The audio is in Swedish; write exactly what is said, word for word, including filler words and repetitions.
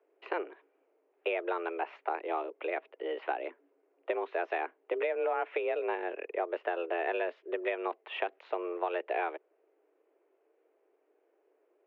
är bland den bästa jag har upplevt i Sverige. Det måste jag säga. Det blev några fel när jag beställde, eller det blev något kött som var lite över.